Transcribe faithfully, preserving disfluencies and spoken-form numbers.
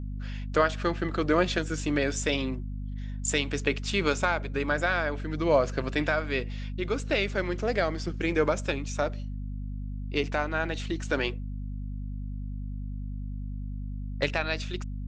Então acho que foi um filme que eu dei uma chance, assim, meio sem, sem perspectiva, sabe? Dei mais, ah, é um filme do Oscar, vou tentar ver. E gostei, foi muito legal, me surpreendeu bastante, sabe? Ele tá na Netflix também. Ele tá na Netflix